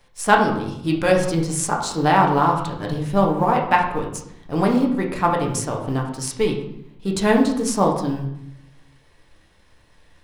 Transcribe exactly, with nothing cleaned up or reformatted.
Suddenly he burst into such loud laughter that he fell right backwards, and when he had recovered himself enough to speak, he turned to the Sultan.